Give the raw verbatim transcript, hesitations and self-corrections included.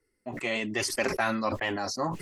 como que despertando apenas, ¿no?